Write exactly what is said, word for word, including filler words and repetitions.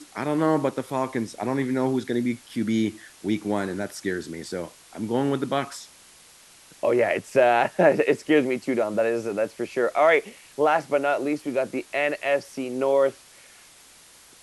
I don't know about the Falcons. I don't even know who's going to be Q B week one, and that scares me. So I'm going with the Bucs. Oh yeah, it's uh, it scares me too, Dom. That is that's for sure. All right, last but not least, we got the N F C North.